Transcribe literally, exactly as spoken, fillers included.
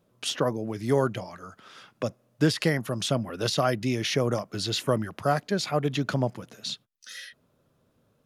struggle with your daughter, but this came from somewhere. This idea showed up. Is this from your practice? How did you come up with this?